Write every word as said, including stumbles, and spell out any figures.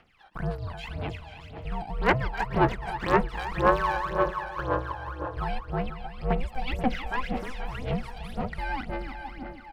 Мені здається, що ваша